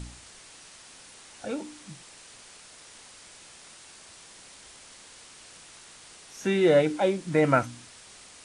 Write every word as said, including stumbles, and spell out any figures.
Aí sí, hay, hay demás.